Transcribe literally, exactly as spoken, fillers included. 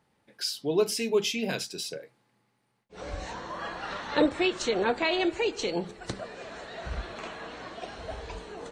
Well, let's see what she has to say. I'm preaching, okay? I'm preaching.